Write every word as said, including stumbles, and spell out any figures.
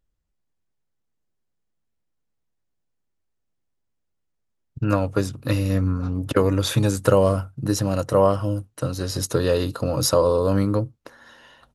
No, pues em, yo los fines de trabajo, de semana trabajo, entonces estoy ahí como sábado, domingo.